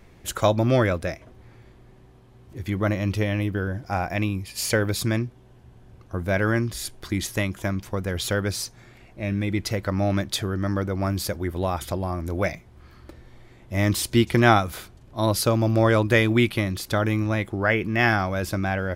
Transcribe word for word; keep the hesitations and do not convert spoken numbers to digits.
It's called Memorial Day. If you run into any of your uh, any servicemen or veterans, please thank them for their service and maybe take a moment to remember the ones that we've lost along the way. And speaking of, also Memorial Day weekend, starting like right now, as a matter of